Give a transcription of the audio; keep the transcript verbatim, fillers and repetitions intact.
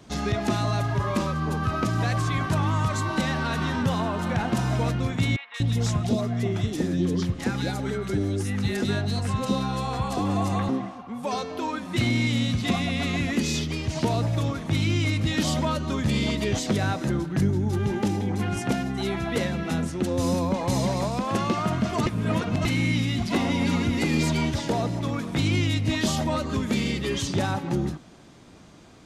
Ты мало проку, да чего ж мне одиноко? Вот увидишь, вот увидишь, я влюблюсь тебе на зло. Вот увидишь, вот увидишь, вот увидишь, я влюблюсь тебе на зло. Вот увидишь, вот увидишь, вот увидишь, я влюблюсь.